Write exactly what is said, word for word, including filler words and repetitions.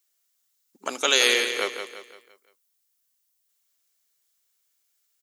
มันก็เลย